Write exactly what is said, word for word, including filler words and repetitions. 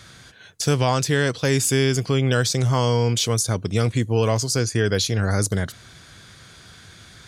to volunteer at places, including nursing homes. She wants to help with young people. It also says here that she and her husband had